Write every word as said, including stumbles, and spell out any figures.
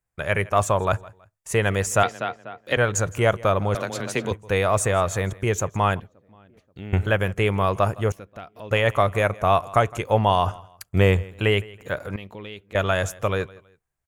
eri tasolle. Siinä missä edellisellä kiertoilla muistaakseni sivuttiin asiaa siinä Peace of Mind-levyn tiimoilta, just että oltiin ekaa kertaa kaikki omaa niin. liik- niin kuin liikkeellä ja sitten oli